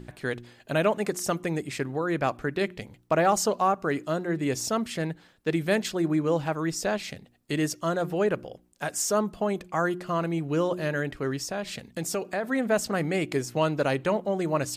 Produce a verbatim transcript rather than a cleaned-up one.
accurate, and I don't think it's something that you should worry about predicting. But I also operate under the assumption that eventually we will have a recession. It is unavoidable. At some point, our economy will enter into a recession. And so every investment I make is one that I don't only want to